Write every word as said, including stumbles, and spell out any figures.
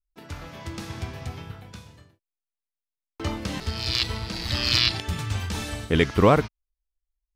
Electroarc